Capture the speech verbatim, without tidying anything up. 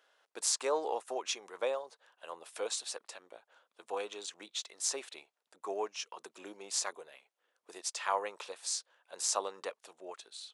But skill or fortune prevailed, and on the first of September, the voyagers reached in safety the gorge of the gloomy Saguenay, with its towering cliffs and sullen depth of waters.